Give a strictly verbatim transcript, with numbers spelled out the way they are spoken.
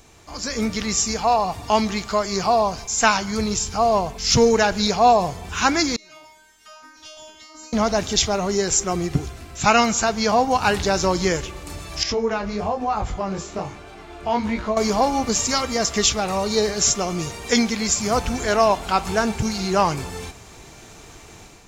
از انگلیسی ها، آمریکایی ها، صهیونیست ها، شوروی ها، همه اینها در کشورهای اسلامی بود. فرانسوی ها و الجزایر، شوروی ها و افغانستان، آمریکایی ها و بسیاری از کشورهای اسلامی، انگلیسی ها تو عراق، قبلا تو ایران.